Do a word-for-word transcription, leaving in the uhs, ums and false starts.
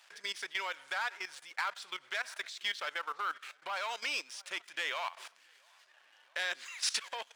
to me, he said, you know what, that is the absolute best excuse I've ever heard. By all means, take the day off. And so